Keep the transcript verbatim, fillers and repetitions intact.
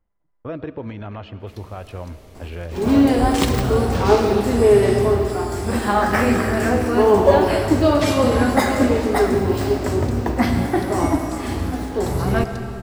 Len pripomínam našim poslucháčom, že...